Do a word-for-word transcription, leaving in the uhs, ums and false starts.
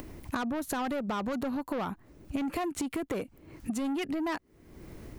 ᱟᱵᱚ ᱥᱟᱶᱨᱮ ᱵᱟᱵᱚ ᱫᱚᱦᱚ ᱠᱚᱣᱟ, ᱮᱱᱠᱷᱟᱱ ᱪᱤᱠᱟᱹᱛᱮ ᱡᱮᱜᱮᱫ ᱨᱮᱱᱟᱜ